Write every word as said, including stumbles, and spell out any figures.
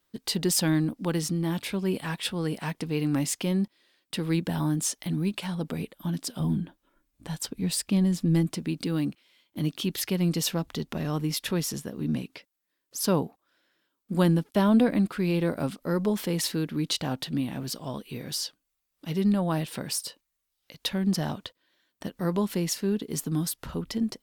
to discern what is naturally actually activating my skin to rebalance and recalibrate on its own. That's what your skin is meant to be doing, and it keeps getting disrupted by all these choices that we make. So, when the founder and creator of Herbal Face Food reached out to me, I was all ears. I didn't know why at first. It turns out that Herbal Face Food is the most potent